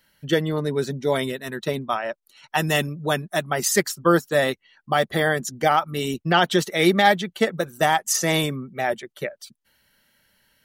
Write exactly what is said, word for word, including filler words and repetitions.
genuinely was enjoying it, entertained by it. And then when at my sixth birthday, my parents got me not just a magic kit, but that same magic kit.